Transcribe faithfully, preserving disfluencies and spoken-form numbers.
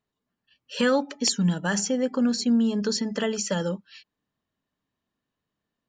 Help es una base de conocimiento centralizado